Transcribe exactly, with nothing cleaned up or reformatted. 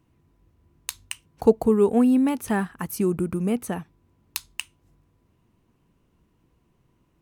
Kòkòrò oyin mẹ́ta àti òdòdó mẹ́ta.